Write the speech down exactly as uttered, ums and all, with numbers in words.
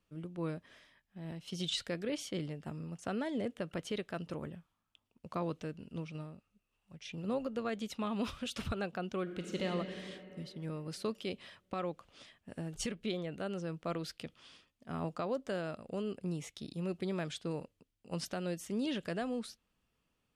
Любая физическая агрессия или там, эмоциональная — это потеря контроля. У кого-то нужно очень много доводить маму, чтобы она контроль потеряла. То есть у него высокий порог терпения, да, назовем по-русски. А у кого-то он низкий. И мы понимаем, что он становится ниже, когда мы